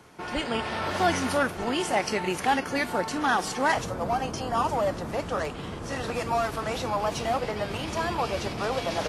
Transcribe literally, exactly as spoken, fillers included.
Completely. Looks like some sort of police activity's kind of cleared for a two-mile stretch from the one eighteen all the way up to Victory. As soon as we get more information, we'll let you know. But in the meantime, we'll get you through with another